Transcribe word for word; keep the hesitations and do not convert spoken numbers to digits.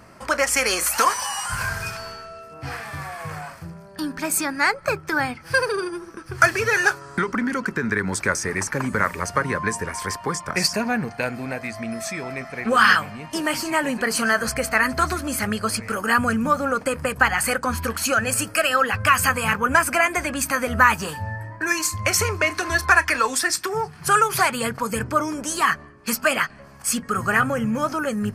¿Puede hacer esto? Impresionante, Tuer. Olvídenlo. Lo primero que tendremos que hacer es calibrar las variables de las respuestas. Estaba notando una disminución entre los ¡Wow! Imagina lo impresionados que estarán todos mis amigos si programo el módulo T P para hacer construcciones y creo la casa de árbol más grande de Vista del Valle. Luis, ese invento no es para que lo uses tú. Solo usaría el poder por un día. Espera, si programo el módulo en mi